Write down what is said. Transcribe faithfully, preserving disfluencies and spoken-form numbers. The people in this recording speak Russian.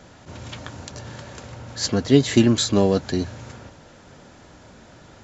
смотреть фильм снова ты